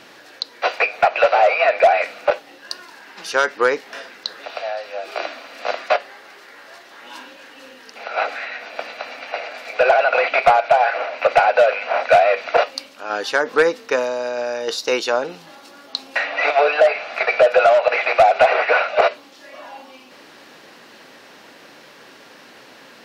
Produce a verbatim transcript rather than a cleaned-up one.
Tatlo tayo yan, guys. Short break. Dala ka ng crispy pata. Punta ka doon, guys. Uh, short break, uh, station. Si Moonlight, kinagdadala ko crispy pata.